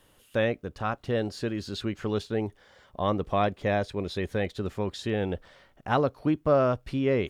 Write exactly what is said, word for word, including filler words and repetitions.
thank the top ten cities this week for listening on the podcast. I want to say thanks to the folks in Aliquippa, P A,